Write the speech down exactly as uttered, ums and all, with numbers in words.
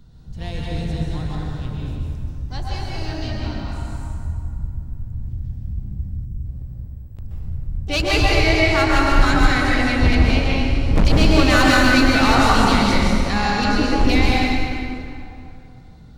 Today is March eighteenth. Let's see if we have inbox. Thank you for your help on the sponsor of the campaign. I think we'll now be for all seniors. Uh, we need the parents.